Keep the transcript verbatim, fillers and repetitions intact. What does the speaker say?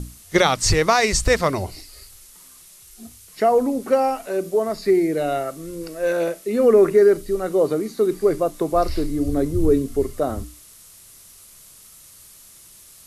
Grazie, vai Stefano. Ciao Luca, eh, buonasera. Eh, io volevo chiederti una cosa, visto che tu hai fatto parte di una Juve importante.